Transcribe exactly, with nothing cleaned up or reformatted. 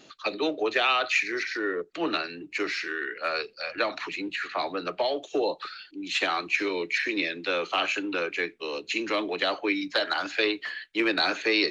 很多国家其实是不能就是呃呃让普京去访问的，包括你想就去年的发生的这个金砖国家会议在南非，因为南非也